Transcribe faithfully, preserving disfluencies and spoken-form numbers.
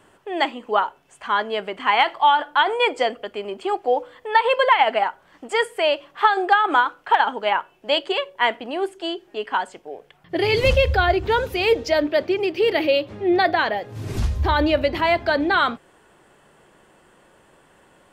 नहीं हुआ। स्थानीय विधायक और अन्य जनप्रतिनिधियों को नहीं बुलाया गया, जिससे हंगामा खड़ा हो गया। देखिए एमपी न्यूज की ये खास रिपोर्ट। रेलवे के कार्यक्रम से जनप्रतिनिधि रहे नदारद। स्थानीय विधायक का नाम